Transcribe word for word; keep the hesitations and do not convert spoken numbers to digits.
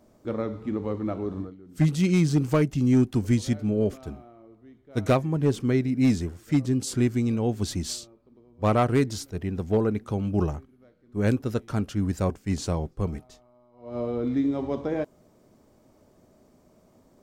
Fiji is inviting you to visit more often. The government has made it easy for Fijians living in overseas but are registered in the Volanikomabula to enter the country without visa or permit.